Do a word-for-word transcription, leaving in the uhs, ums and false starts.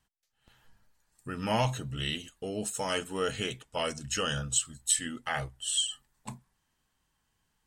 Remarkably, all five were hit by the Giants with two outs.